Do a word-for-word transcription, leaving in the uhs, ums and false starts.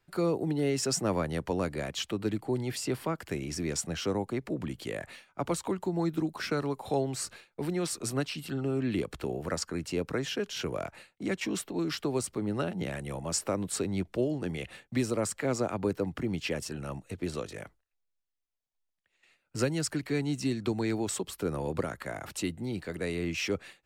У меня есть основания полагать, что далеко не все факты известны широкой публике, а поскольку мой друг Шерлок Холмс внес значительную лепту в раскрытие происшедшего, я чувствую, что воспоминания о нем останутся неполными без рассказа об этом примечательном эпизоде. За несколько недель до моего собственного брака, в те дни, когда я еще